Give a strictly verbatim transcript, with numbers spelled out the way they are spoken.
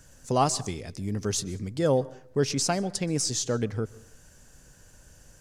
philosophy at the University of McGill, where she simultaneously started her